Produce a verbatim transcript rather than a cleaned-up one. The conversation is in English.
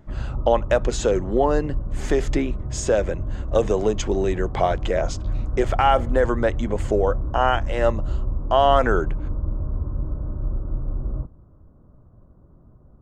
on episode one fifty-seven of the Lynch with a Leader podcast. If I've never met you before, I am honored